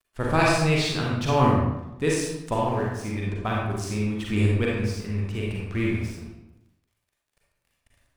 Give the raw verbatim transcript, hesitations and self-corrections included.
For fascination and charm, this follower exceeded the banquet scene which we had witnessed in the taking previously.